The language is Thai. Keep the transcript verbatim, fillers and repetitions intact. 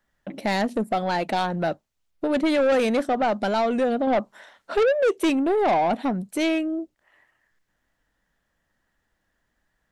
พอดแคสต์หรือฟังรายการแบบพวกวิทยุอะไรอย่างนี้ที่เขาแบบมาเล่าเรื่องแล้วต้องแบบเฮ้ยมันมีจริงด้วยเหรอถามจริง